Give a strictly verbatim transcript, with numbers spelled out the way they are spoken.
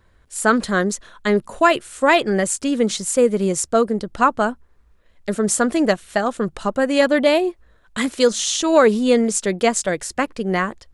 Sometimes I am quite frightened that Stephen should say that he has spoken to Papa. And from something that fell from Papa the other day, I feel sure he and Mister Guest are expecting that.